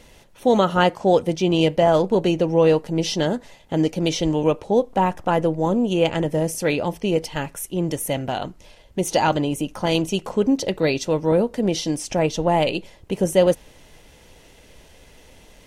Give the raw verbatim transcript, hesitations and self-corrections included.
Former High Court Virginia Bell will be the Royal Commissioner, and the Commission will report back by the one-year anniversary of the attacks in December. Mister Albanese claims he couldn't agree to a Royal Commission straight away because there was